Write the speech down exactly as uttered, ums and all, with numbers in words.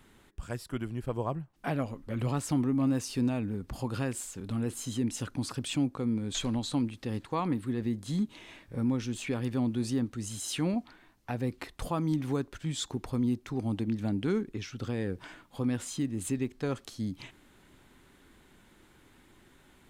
presque devenu favorable ? Alors, bah, le Rassemblement national progresse dans la sixième circonscription comme sur l'ensemble du territoire, mais vous l'avez dit, euh, moi je suis arrivé en deuxième position avec trois mille voix de plus qu'au premier tour en deux mille vingt-deux, et je voudrais remercier les électeurs qui